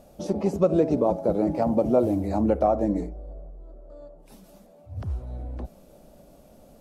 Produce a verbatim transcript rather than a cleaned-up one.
उससे किस बदले की बात कर रहे हैं कि हम बदला लेंगे, हम लटा देंगे?